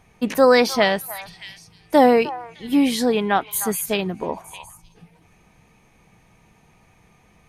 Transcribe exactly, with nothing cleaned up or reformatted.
delicious, though usually not sustainable.